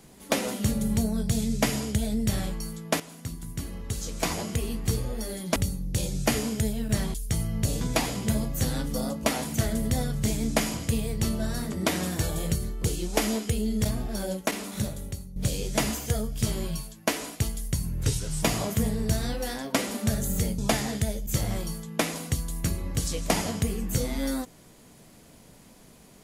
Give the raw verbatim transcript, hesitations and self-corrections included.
You gotta be down.